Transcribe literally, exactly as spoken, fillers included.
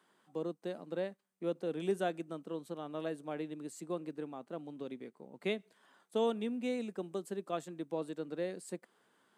ಬರುತ್ತೆ, ಅಂದರೆ ಇವತ್ತು ರಿಲೀಸ್ ಆಗಿದ್ದ ನಂತರ ಒಂದು ಸಲ ಅನಲೈಸ್ ಮಾಡಿ ನಿಮಗೆ ಸಿಗೋಂಗಿದ್ರೆ ಮಾತ್ರ ಮುಂದುವರಿಬೇಕು. ಓಕೆ, ಸೊ ನಿಮಗೆ ಇಲ್ಲಿ ಕಂಪಲ್ಸರಿ ಕಾಷನ್ ಡಿಪಾಸಿಟ್ ಅಂದರೆ ಸೆಕ್